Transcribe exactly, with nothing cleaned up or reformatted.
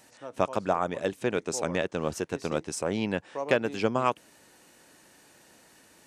فقبل عام ألف وتسعمائة وستة وتسعين كانت جماعة